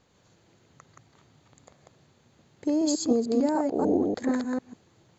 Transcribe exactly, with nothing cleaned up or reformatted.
песни для утра